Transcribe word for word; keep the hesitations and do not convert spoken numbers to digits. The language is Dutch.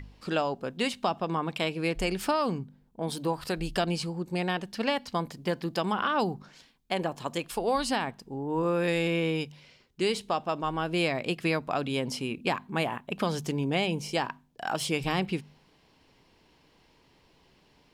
gelopen. Dus papa en mama kregen weer telefoon. Onze dochter die kan niet zo goed meer naar de toilet, want dat doet allemaal auw. En dat had ik veroorzaakt. Oei. Dus papa en mama weer. Ik weer op audiëntie. Ja, maar ja, ik was het er niet mee eens. Ja, als je een geheimpje